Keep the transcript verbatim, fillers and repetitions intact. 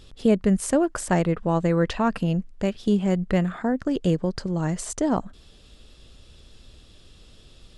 He had been so excited while they were talking that he had been hardly able to lie still.